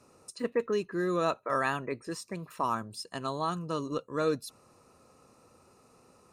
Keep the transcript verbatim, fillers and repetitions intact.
Typically grew up around existing farms and along the roads.